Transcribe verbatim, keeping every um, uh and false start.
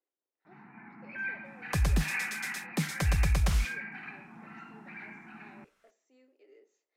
I assume it is